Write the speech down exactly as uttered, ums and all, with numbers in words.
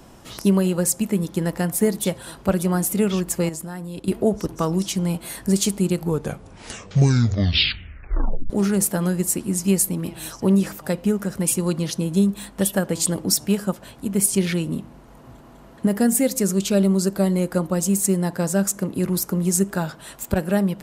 И мои воспитанники на концерте продемонстрируют свои знания и опыт, полученные за четыре года. Уже становятся известными. У них в копилках на сегодняшний день достаточно успехов и достижений. На концерте звучали музыкальные композиции на казахском и русском языках в программе